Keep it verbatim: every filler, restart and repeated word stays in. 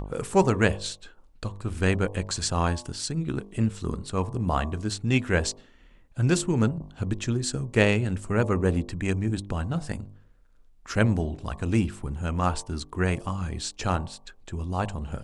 For the rest, Doctor Weber exercised a singular influence over the mind of this negress, and this woman, habitually so gay and forever ready to be amused by nothing, trembled like a leaf when her master's grey eyes chanced to alight on her.